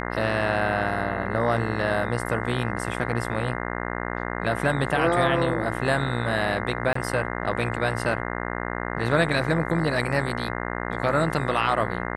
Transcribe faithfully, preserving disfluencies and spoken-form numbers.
آه اللي هو مستر بين، بس مش فاكر اسمه ايه، الافلام بتاعته يعني، اه وافلام آه بيج بانسر او بينك بانسر. بالنسبه لك الافلام الكوميدي الاجنبي دي مقارنه بالعربي،